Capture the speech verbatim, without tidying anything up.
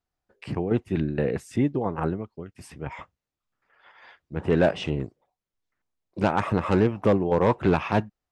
هواية ال- الصيد، وهنعلمك هواية السباحة. ما تقلقش يعني. لا احنا هنفضل وراك لحد